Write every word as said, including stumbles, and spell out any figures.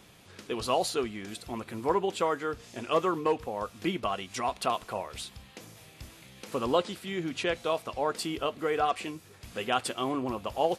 It was also used on the convertible Charger and other Mopar B-body drop-top cars. For the lucky few who checked off the R T upgrade option, they got to own one of the all